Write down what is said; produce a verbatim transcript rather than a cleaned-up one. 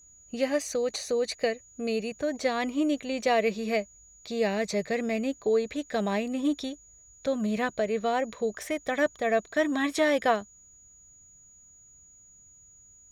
यह सोच सोचकर मेरी तो जान ही निकली जा रही है कि आज अगर मैंने कोई भी कमाई नहीं की, तो मेरा परिवार भूख से तड़प तड़प कर मर जाएगा।